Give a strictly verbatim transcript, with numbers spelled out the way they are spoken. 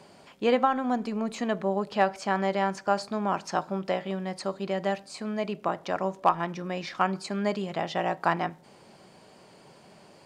Երևանում ընդդիմությունը բողոքի ակցիաներ է անցկացնում Արցախում տեղի ունեցող իրադարձությունների պատճառով պահանջում է իշխանությունների հրաժարականը։